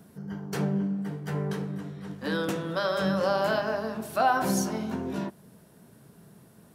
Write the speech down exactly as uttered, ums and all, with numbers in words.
In my life I've seen